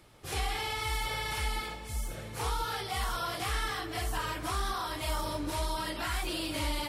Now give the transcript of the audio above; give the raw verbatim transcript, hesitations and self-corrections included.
کل عالم به فرمان ام المؤمنین